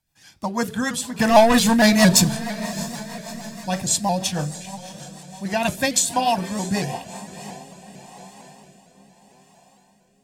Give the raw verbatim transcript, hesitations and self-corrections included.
But with groups, we can always remain intimate, like a small church. We got to think small to grow big.